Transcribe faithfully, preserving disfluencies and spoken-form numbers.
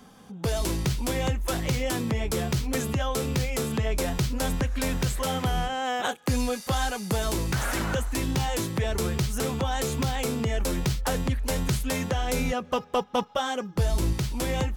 Белла, мы альфа и омега, мы сделаны из лего, нас так легко сломать. А ты мой парабеллум, всегда стреляешь первый, взрываешь мои нервы, от них нет и следа. И я па-па-па-парабеллум, мы альфа